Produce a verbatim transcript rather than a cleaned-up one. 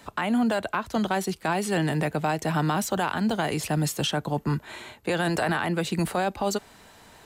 hundertachtunddreißig Geiseln in der Gewalt der Hamas oder anderer islamistischer Gruppen. Während einer einwöchigen Feuerpause